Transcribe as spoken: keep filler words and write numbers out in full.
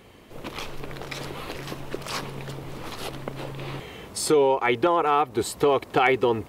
So I don't have the stock tied on